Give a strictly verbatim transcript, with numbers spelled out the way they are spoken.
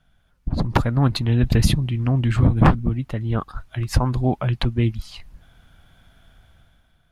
Son prénom est une adaptation du nom du joueur de football italien Alessandro Altobelli.